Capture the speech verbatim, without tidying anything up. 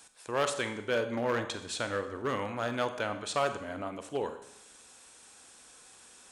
Thrusting the bed more into the center of the room, I knelt down beside the man on the floor.